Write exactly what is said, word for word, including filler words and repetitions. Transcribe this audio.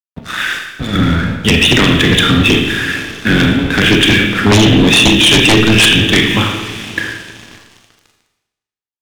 也提到了这个场景，呃，它是指可以摩西直接跟神对话。